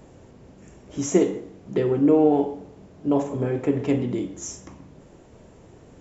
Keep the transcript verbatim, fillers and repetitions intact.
he said there were no North American candidates